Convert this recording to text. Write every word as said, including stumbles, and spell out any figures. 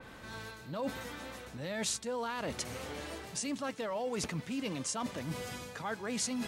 Nope. They're still at it. Seems like they're always competing in something. Kart racing,